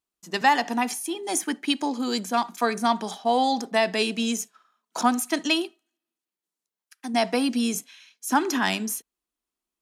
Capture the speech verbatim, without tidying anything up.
to develop. And I've seen this with people who, for example, hold their babies constantly. And their babies sometimes